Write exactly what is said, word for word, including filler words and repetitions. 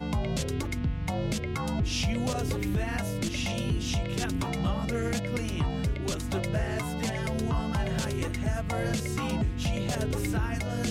She was a fast machine, she kept the mother clean. Was the best damn woman I had ever seen. She had the silence